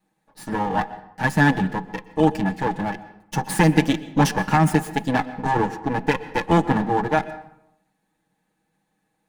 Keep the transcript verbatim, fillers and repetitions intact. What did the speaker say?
スローは対戦相手にとって大きな脅威となり、直線的もしくは間接的なゴールを含めて多くのゴールが